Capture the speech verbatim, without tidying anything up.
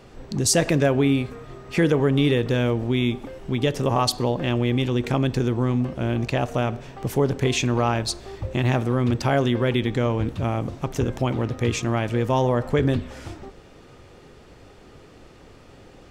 The second that we hear that we're needed, uh, we, we get to the hospital and we immediately come into the room uh, in the cath lab before the patient arrives and have the room entirely ready to go and, uh, up to the point where the patient arrives. We have all of our equipment